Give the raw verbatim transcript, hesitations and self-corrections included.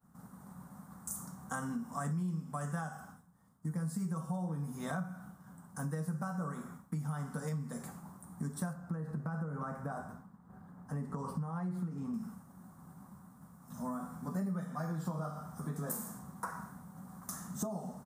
And I mean by that, you can see the hole in here, and there's a battery behind the M TEC. You just place the battery like that, and it goes nicely in. Alright, but anyway, I will show that a bit later. So,